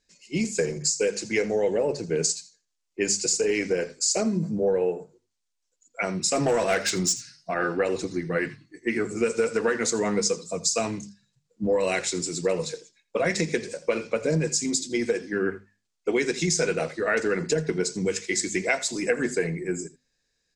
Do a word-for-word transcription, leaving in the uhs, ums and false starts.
he thinks that to be a moral relativist is to say that some moral um, some moral actions are relatively right. You know, the, the, the rightness or wrongness of, of some moral actions is relative. But I take it. But but then it seems to me that you're the way that he set it up. You're either an objectivist, in which case you think absolutely everything is